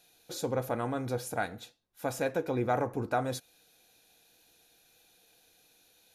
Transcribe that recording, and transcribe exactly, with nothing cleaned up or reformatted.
sobre fenòmens estranys, faceta que li va reportar més